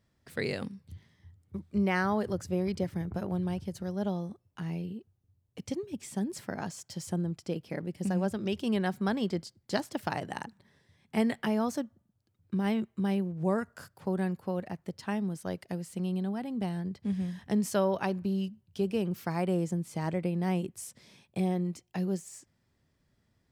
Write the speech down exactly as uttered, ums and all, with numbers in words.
for you? Now it looks very different, but when my kids were little, I it didn't make sense for us to send them to daycare because mm-hmm. I wasn't making enough money to justify that. And I also, my my work, quote unquote, at the time was like I was singing in a wedding band. Mm-hmm. And so I'd be gigging Fridays and Saturday nights. And I was